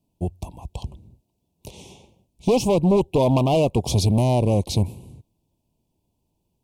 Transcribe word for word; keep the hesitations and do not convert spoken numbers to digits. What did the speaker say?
saavuttamaton. Jos voit muuttua oman ajatuksesi määreeksi,